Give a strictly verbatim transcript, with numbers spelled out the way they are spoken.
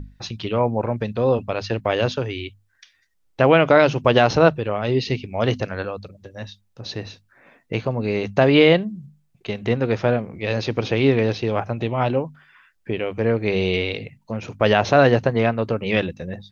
hacen quilombo, rompen todo para ser payasos y está bueno que hagan sus payasadas, pero hay veces que molestan al otro, ¿entendés? Entonces, es como que está bien, que entiendo que, fueran, que hayan sido perseguidos, que haya sido bastante malo, pero creo que con sus payasadas ya están llegando a otro nivel, ¿entendés?